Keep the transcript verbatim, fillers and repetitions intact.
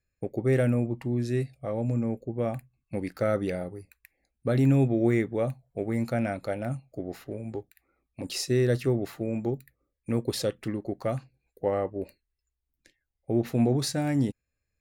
okubeera n'obutuuze awamu n'okuba mu bika byabwe. Balina obuweebwa obwenkanankana ku bufumbo mu kiseera ky'obufumbo n'okusattulukuka kwabwo. Obufumbo busaanye